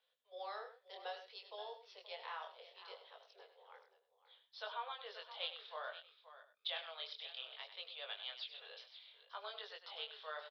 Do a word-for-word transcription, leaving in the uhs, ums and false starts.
more than most people to get out if you didn't have a smoke alarm. So how long does it take for, generally speaking, I think you have an answer to this, how long does it take for